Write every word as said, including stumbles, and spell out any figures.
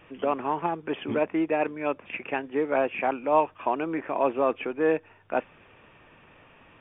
زندان‌ها هم به صورتی در میاد شکنجه و شلاق. خانمی که آزاد شده